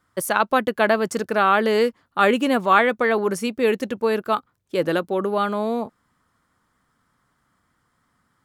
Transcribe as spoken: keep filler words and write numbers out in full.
சாப்பாட்டு கடை வச்சிருக்கிற ஆளு அழுகின வாழைப்பழ ஒரு சீப்பு எடுத்துட்டு போயிருக்கான், எதுல போடுவானோ?